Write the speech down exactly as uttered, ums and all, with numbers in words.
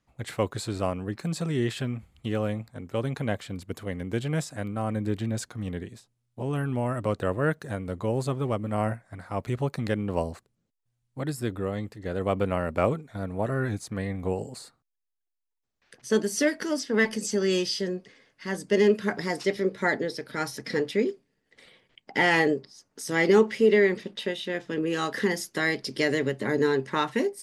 which focuses on reconciliation, healing, and building connections between Indigenous and non-Indigenous communities. We'll learn more about their work and the goals of the webinar and how people can get involved. What is the Growing Together webinar about, and what are its main goals? So the Circles for Reconciliation has been in par- has different partners across the country. And so I know Peter and Patricia, when we all kind of started together with our nonprofits,